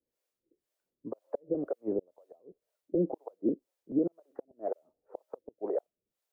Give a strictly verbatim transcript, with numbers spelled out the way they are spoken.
Vesteix amb camisa de coll alt, un corbatí i una americana negra, força peculiar.